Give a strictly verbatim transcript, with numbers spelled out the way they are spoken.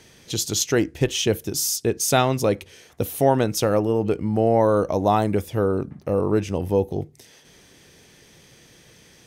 just a straight pitch shift, it's, it sounds like the formants are a little bit more aligned with her, her original vocal.